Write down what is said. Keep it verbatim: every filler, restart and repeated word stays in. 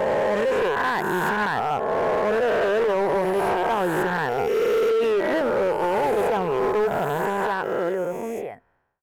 啊，姨妈，我的额流我没听到姨妈，任何像都可能增加额流的风险。